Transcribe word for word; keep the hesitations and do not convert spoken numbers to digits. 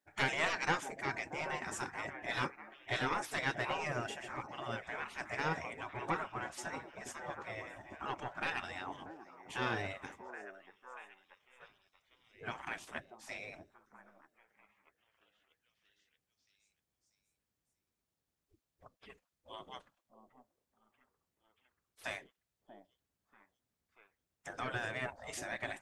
calidad gráfica que tiene, o sea, el, el, el avance que ha tenido, yo ya me acuerdo del primer G T A y lo comparo con el seis y es algo que no lo puedo creer, digamos. Ya eh, los reflejos, sí. Sí, el doble de bien, y se ve que el